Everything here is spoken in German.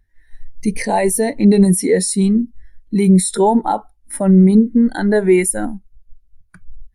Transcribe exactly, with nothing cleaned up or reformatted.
Die Kreise, in denen sie erschien, liegen stromab von Minden an der Weser.